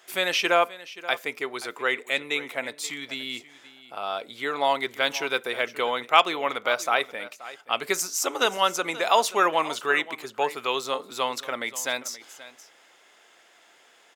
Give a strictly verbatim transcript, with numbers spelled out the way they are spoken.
finish it up. I think it was a great ending kind of to the Uh, year-long adventure that they had going. Probably one of the best, I think. Uh, because some of the ones, I mean, the Elsewhere one was great because both of those zones kind of made sense.